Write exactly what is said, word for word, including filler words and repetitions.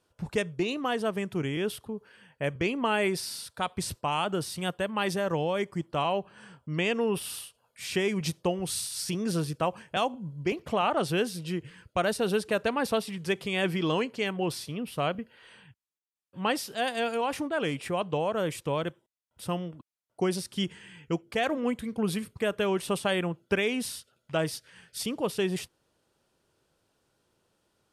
porque é bem mais aventuresco, é bem mais capa-espada, assim, até mais heróico e tal, menos cheio de tons cinzas e tal. É algo bem claro, às vezes, de parece às vezes que é até mais fácil de dizer quem é vilão e quem é mocinho, sabe? Mas é, é, eu acho um deleite, eu adoro a história, são coisas que eu quero muito, inclusive, porque até hoje só saíram três das cinco ou seis histórias